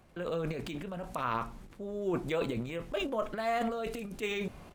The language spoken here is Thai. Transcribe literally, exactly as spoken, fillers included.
แล้วเออเนี่ยกินขึ้นมาทั้งปากพูดเยอะอย่างนี้ไม่หมดแรงเลยจริงๆ